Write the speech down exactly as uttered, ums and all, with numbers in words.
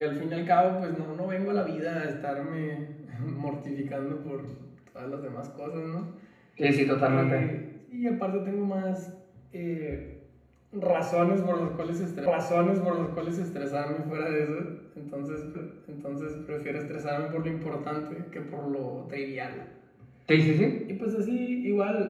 que al fin y al cabo, pues no, no vengo a la vida a estarme mortificando por todas las demás cosas, ¿no? Sí, sí, totalmente. Eh, y aparte tengo más eh, razones por las cuales estres- razones por las cuales estresarme fuera de eso. Entonces, entonces prefiero estresarme por lo importante que por lo trivial. Sí, sí, sí. Y pues así, igual,